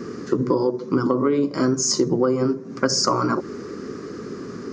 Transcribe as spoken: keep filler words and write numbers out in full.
to both military and civilian personnel.